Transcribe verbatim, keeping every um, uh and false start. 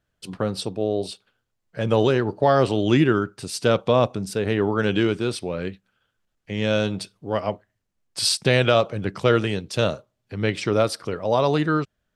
principles, and the, it requires a leader to step up and say, hey, we're going to do it this way, and to stand up and declare the intent and make sure that's clear. A lot of leaders